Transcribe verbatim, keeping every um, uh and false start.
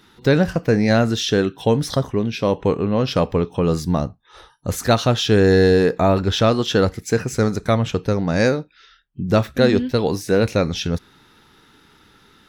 תן לך את העניין הזה של כל משחק לא נשאר פה, לא נשאר פה לכל הזמן. אז ככה שההרגשה הזאת של אתה צריך לסיים את זה כמה שיותר מהר, דווקא יותר עוזרת לאנשים.